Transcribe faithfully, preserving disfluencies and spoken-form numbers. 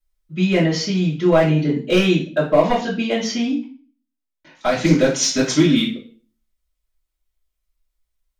B and a C, do I need an A above of the B and C? I think that's that's really